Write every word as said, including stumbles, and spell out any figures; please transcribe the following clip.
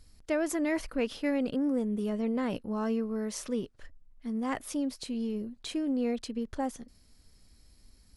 There was an earthquake here in England the other night while you were asleep, and that seems to you too near to be pleasant.